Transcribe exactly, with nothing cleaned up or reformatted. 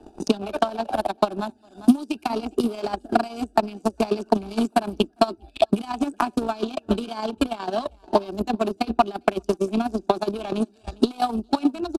de todas las plataformas musicales y de las redes también sociales como Instagram, TikTok, gracias a su baile viral creado, obviamente por usted y por la preciosísima su esposa Yuranis León. Cuéntenos